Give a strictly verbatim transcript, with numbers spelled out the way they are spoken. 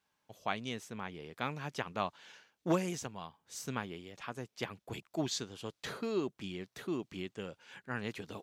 我怀念司马爷爷。刚刚他讲到为什么司马爷爷他在讲鬼故事的时候特别特别的让人家觉得